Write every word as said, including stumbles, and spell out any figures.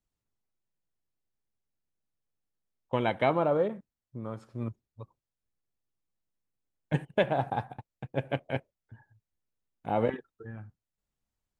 Con la cámara, ¿ve? No es que no. A ver, vea.